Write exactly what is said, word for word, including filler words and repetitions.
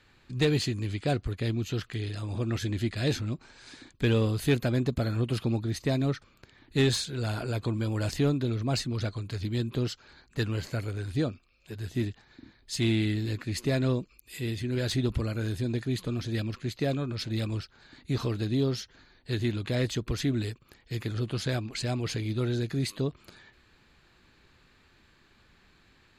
debe significar, porque hay muchos que a lo mejor no significa eso, ¿no? Pero ciertamente para nosotros como cristianos es la, la conmemoración de los máximos acontecimientos de nuestra redención. Es decir, si el cristiano, eh, si no hubiera sido por la redención de Cristo, no seríamos cristianos, no seríamos hijos de Dios. Es decir, lo que ha hecho posible el que nosotros seamos, seamos seguidores de Cristo